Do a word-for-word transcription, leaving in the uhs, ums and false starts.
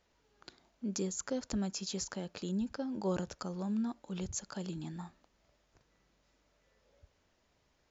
детская автоматическая клиника город коломна улица калинина